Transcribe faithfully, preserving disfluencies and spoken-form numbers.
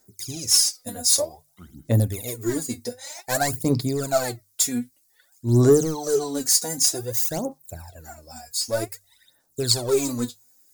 peace in us all. Mm-hmm. And it, it really does. And I think you and I, to little, little extents, have felt that in our lives. Like, there's a way in which